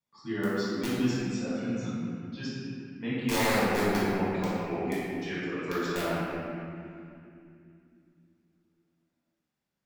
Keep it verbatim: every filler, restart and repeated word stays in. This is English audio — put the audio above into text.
clear up some good misconceptions and just make you all a little bit more comfortable getting to the gym for the first time.